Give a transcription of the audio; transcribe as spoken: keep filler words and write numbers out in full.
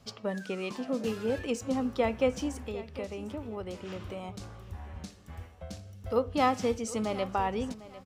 बन के रेडी हो गई है। तो इसमें हम क्या क्या चीज़ ऐड करेंगे वो देख लेते हैं। तो प्याज है जिसे मैंने बारीक